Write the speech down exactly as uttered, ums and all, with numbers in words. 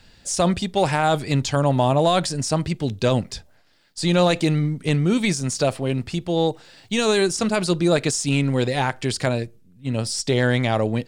Some people have internal monologues and some people don't. So, you know, like in, in movies and stuff, when people, you know, there's sometimes there'll be like a scene where the actor's kind of, you know, staring out a window.